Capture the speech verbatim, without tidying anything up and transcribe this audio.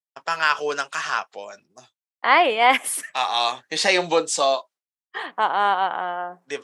pangako ng kahapon. Ay, yes. Oo. Yung siya yung bunso. Oo, oo. Di